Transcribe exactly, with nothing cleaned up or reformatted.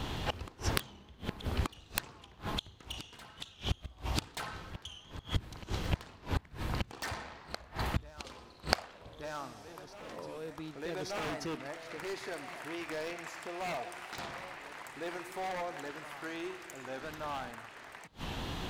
Down. Oh, he'll be devastated. Next to Hisham, three games to love. eleven four, eleven three, eleven nine.